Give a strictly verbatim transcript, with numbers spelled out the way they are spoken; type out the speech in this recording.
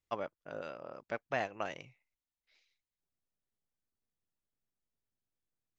เอาแบบเออแปลกๆหน่อย